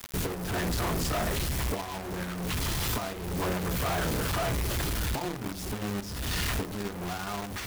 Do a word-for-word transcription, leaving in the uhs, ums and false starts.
times on site while they're fighting whatever fire they're fighting. All of these things that we allow